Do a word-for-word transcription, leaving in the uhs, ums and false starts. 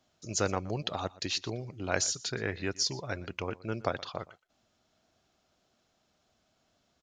In seiner Mundartdichtung leistete er hierzu einen bedeutenden Beitrag.